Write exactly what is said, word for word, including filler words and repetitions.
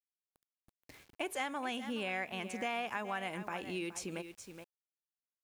It's Emily here, and today I want to invite you to make